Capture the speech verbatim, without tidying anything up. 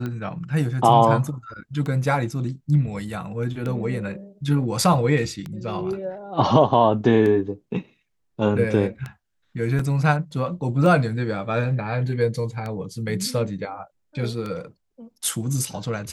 你知道吗？他有些中餐做哦的就跟家里做的一模一样，我就觉得我也能，就是我上我也行，你知道吧？哦，对对对，嗯对，对，有些中餐主要我不知道你们这边啊，反正南岸这边中餐我是没吃到几家，就是厨子炒出来